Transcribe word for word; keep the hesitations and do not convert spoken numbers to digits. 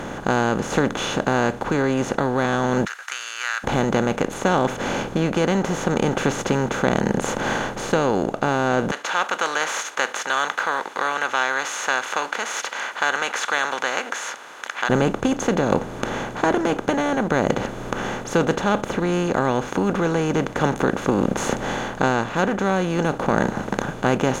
uh, search uh, queries around the uh, pandemic itself, you get into some interesting trends. So uh, the top of the list that's non-coronavirus uh, focused, how to make scrambled eggs, how to make pizza dough, how to make banana bread. So the top three are all food-related comfort foods. Uh, how to draw a unicorn. I guess